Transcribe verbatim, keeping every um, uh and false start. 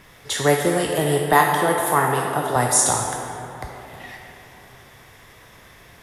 to regulate any backyard farming of livestock.